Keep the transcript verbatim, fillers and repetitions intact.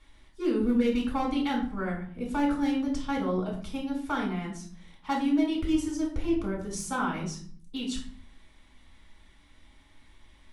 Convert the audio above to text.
You who may be called the Emperor, if I claim the title of King of Finance, have you many pieces of paper of this size, each